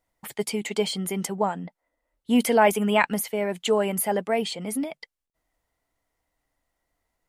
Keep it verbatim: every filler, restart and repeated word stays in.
the two traditions into one, utilizing the atmosphere of joy and celebration, isn't it?